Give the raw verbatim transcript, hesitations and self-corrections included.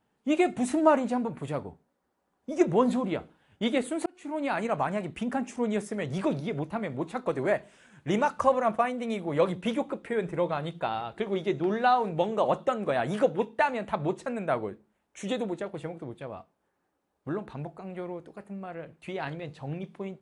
이게 무슨 말인지 한번 보자고. 이게 뭔 소리야? 이게 순서 추론이 아니라 만약에 빈칸 추론이었으면 이거 이해 못하면 못 찾거든. 왜? 리마커블한 파인딩이고 여기 비교급 표현 들어가니까. 그리고 이게 놀라운 뭔가 어떤 거야. 이거 못 따면 다 못 찾는다고. 주제도 못 잡고 제목도 못 잡아. 물론 반복 강조로 똑같은 말을 뒤에 아니면 정리 포인트